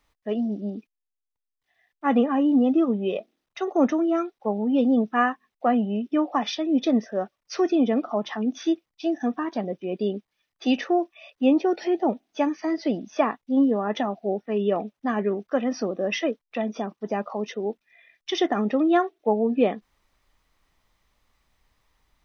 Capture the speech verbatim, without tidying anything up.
的意义。二零二一年六月，中共中央、国务院印发关于优化生育政策、促进人口长期均衡发展的决定，提出研究推动将三岁以下婴幼儿照护费用纳入个人所得税专项附加扣除。这是党中央、国务院